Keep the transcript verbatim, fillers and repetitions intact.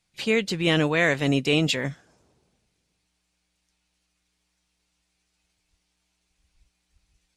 appeared to be unaware of any danger.